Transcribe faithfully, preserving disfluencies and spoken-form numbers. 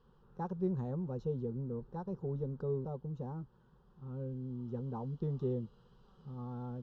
các cái tuyến hẻm và xây dựng được các cái khu dân cư, ta cũng sẽ uh, vận động tuyên truyền uh,